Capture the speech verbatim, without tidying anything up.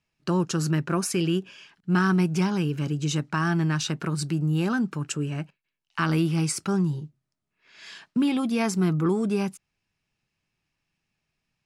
To, čo sme prosili, máme ďalej veriť, že Pán naše prosby nielen počuje, ale ich aj splní. My ľudia sme blúdiaci